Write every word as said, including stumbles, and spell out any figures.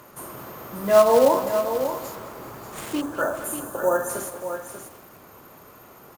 No, no secrets or suspicion.